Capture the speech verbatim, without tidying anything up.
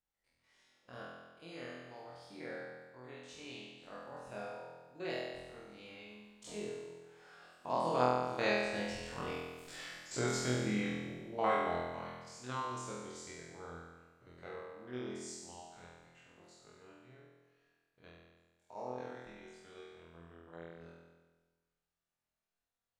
Um, and while we're here, we're going to change our ortho width from being two all the way up to nineteen twenty. So it's going to be wide, wide, wide. So now all of a sudden we see that we're, we've got a really small kind of picture of what's going on here. And all everything is really kind of rooted right in the